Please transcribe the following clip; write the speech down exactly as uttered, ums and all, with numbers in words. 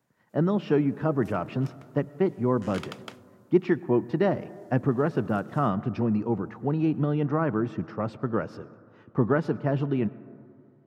And they'll show you coverage options that fit your budget. Get your quote today at Progressive dot com to join the over twenty-eight million drivers who trust Progressive. Progressive Casualty and